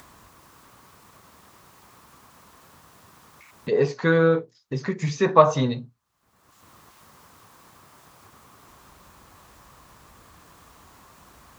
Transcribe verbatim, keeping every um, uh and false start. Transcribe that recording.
Et est-ce que est-ce que tu sais patiner?